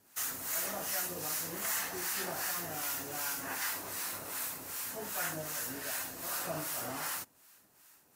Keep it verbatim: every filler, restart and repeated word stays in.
các bạn xem rồi, cái cái bản sang là là không cần phải gì cả, cần phải